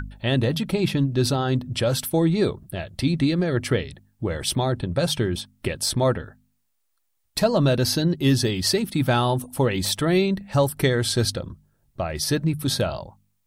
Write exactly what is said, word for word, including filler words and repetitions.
and education designed just for you at T D Ameritrade, where smart investors get smarter. Telemedicine is a safety valve for a strained healthcare system by Sidney Fussell.